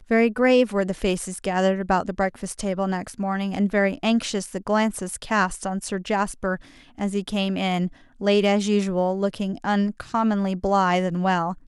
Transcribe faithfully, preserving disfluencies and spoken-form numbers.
Very grave were the faces gathered about the breakfast table next morning, and very anxious the glances cast on Sir Jasper as he came in, late as usual, looking uncommonly blithe and well.